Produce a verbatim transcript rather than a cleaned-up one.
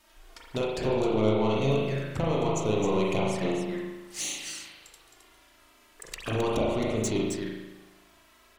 Not totally what I want. He probably wants something more like gospel. I want that frequency.